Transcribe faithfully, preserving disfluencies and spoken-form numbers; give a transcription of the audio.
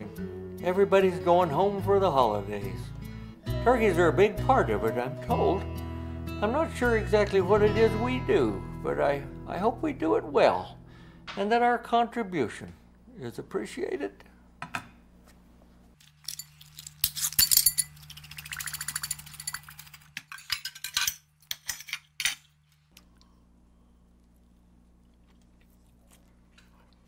Everybody's going home for the holidays. Turkeys are a big part of it, I'm told. I'm not sure exactly what it is we do, but I, I hope we do it well, and that our contribution is appreciated.